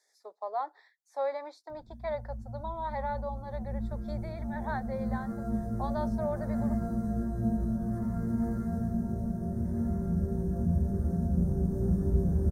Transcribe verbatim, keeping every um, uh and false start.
su falan. Söylemiştim, iki kere katıldım ama herhalde onlara göre çok iyi değilim, herhalde eğlendim. Ondan sonra orada bir grup...